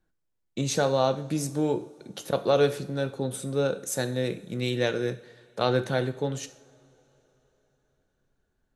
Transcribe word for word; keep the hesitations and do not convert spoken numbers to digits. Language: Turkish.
İnşallah abi biz bu kitaplar ve filmler konusunda seninle yine ileride daha detaylı konuş